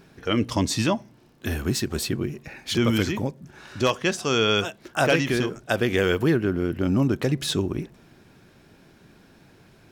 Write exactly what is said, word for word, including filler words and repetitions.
Quand même trente-six ans. Euh, oui, c'est possible, oui. Je n'ai pas fait le compte. D'orchestre euh, avec, Calypso. Euh, avec, euh, oui, le, le, le nom de Calypso, oui.